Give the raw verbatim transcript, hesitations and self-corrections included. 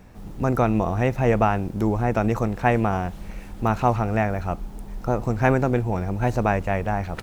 วันก่อนหมอให้พยาบาลดูให้ตอนที่คนไข้มามาเข้าครั้งแรกเลยครับก็คนไข้ไม่ต้องเป็นห่วงนะครับคนไข้สบายใจได้ครับ